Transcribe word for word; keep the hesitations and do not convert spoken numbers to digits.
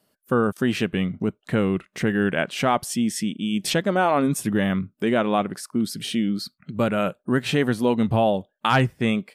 for free shipping with code triggered at shop C C E. Check them out on Instagram. They got a lot of exclusive shoes. But uh, Rick Schaefer's Logan Paul, I think